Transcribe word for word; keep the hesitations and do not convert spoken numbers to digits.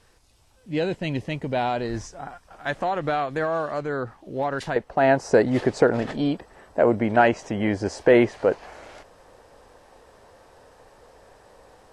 The other thing to think about is uh, I thought about there are other water type plants that you could certainly eat. That would be nice to use the space, but